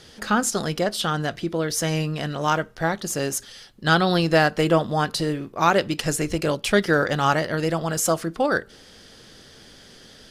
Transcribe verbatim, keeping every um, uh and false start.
Constantly get, Sean, that people are saying in a lot of practices, not only that they don't want to audit because they think it'll trigger an audit, or they don't want to self-report.